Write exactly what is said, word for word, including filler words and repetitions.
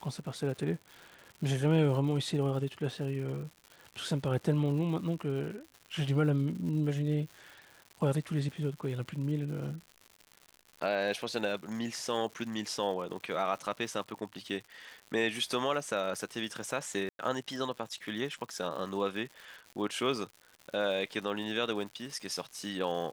quand ça passait à la télé. Mais j'ai jamais vraiment essayé de regarder toute la série, euh, parce que ça me paraît tellement long maintenant que j'ai du mal à m'imaginer regarder tous les épisodes, quoi. Il y en a plus de mille. Euh... Euh, je pense qu'il y en a mille cent, plus de mille cent, ouais, donc euh, à rattraper c'est un peu compliqué. Mais justement là ça, ça t'éviterait ça, c'est un épisode en particulier, je crois que c'est un, un O A V ou autre chose, euh, qui est dans l'univers de One Piece, qui est sorti en,